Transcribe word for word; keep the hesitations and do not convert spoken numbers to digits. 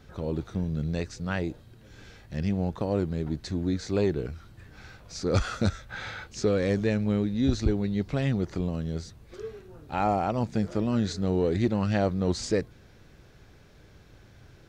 Called the coon the next night, and he won't call it maybe two weeks later. So, so and then when usually when you're playing with Thelonious, I, I don't think Thelonious know. Uh, he don't have no set